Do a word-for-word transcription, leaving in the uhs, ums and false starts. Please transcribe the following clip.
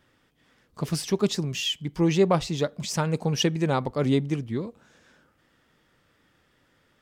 Kafası çok açılmış. Bir projeye başlayacakmış. Seninle konuşabilir ha, bak arayabilir diyor.